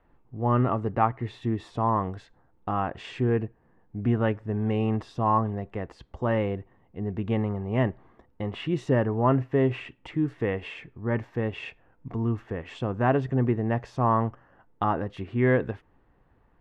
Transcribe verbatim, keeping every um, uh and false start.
one of the Doctor Seuss songs uh, should be like the main song that gets played in the beginning and the end. And she said one fish, two fish, red fish, blue fish. So that is going to be the next song uh, that you hear. The